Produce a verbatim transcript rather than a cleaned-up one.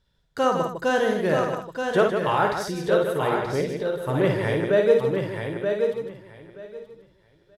का बक्का रह गया जब आठ सीटर फ्लाइट में हमें हैंड बैगेज हमें हैंड बैगेज